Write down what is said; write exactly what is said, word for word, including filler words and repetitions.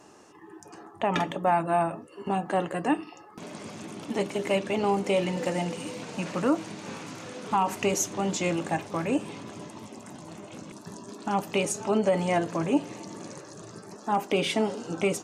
టమాటా బాగా మగ్గాలి కదా. దగ్గరికి అయిపోయి నూనె తేలింది కదండి. ఇప్పుడు హాఫ్ టీ స్పూన్ జీలకర్ర పొడి, హాఫ్ టీ స్పూన్ ధనియాల పొడి, హాఫ్ టీ స్పూన్ టీ